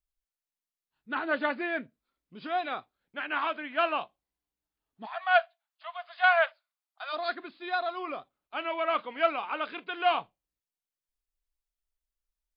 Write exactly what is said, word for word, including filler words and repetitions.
نحن جاهزين. مشينا. نحن حاضرين. يلا محمد شوف انت جاهز. انا راكب السيارة الاولى. انا وراكم. يلا على خيرة الله.